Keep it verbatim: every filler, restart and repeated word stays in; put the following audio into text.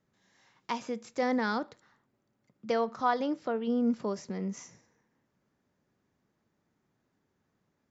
As it turned out, they were calling for reinforcements.